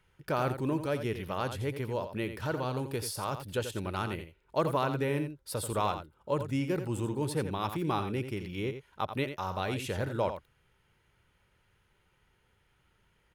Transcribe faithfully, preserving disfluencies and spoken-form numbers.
کارکنوں کا یہ رواج ہے کہ وہ اپنے گھر والوں کے ساتھ جشن منانے اور والدین، سسرال اور دیگر بزرگوں سے معافی مانگنے کے لیے اپنے آبائی شہر لوٹ